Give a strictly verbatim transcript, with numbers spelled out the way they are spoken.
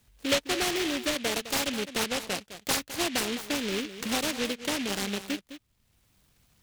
ଲୋକମାନେ ନିଜ ଦରକାର ମୁତାବକ କାଠ ବାଉଁଶ ନେଇ ଘରଗୁଡ଼ିକ ମରାମତି